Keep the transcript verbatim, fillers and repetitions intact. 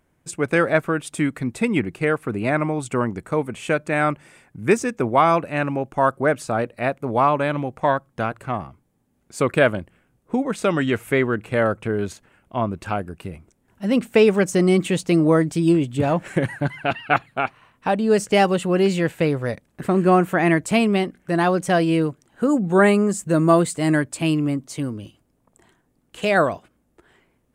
With their efforts to continue to care for the animals during the COVID shutdown, visit the Wild Animal Park website at the wild animal park dot com. So, Kevin, who were some of your favorite characters on The Tiger King? I think favorite's an interesting word to use, Joe. How do you establish what is your favorite? If I'm going for entertainment, then I would tell you, who brings the most entertainment to me? Carol.